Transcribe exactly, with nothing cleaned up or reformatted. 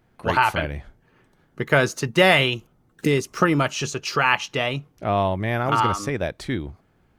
Great will happen. Friday. Because today is pretty much just a trash day. Oh, man, I was um, going to say that, too.